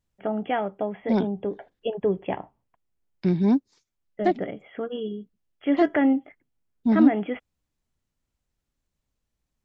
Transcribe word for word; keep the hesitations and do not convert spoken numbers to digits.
宗教都是印度、嗯、印度教。嗯哼，对对，所以就是跟他们就是